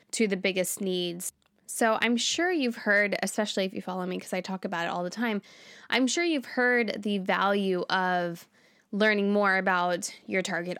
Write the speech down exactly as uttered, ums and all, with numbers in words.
to the biggest needs. So I'm sure you've heard, especially if you follow me because I talk about it all the time, I'm sure you've heard the value of learning more about your target